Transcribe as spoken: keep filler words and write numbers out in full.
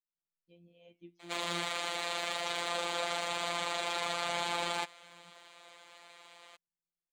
Nhẹ nhẹ, chill chill.